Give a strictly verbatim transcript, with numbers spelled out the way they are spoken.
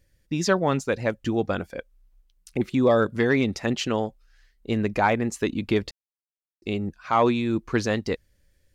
These are ones that have dual benefit. If you are very intentional in the guidance that you give to, in how you present it,